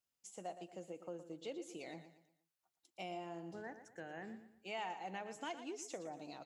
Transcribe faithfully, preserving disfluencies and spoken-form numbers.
to that because they closed the gyms here. And well, that's good. Yeah. And I was not used to running out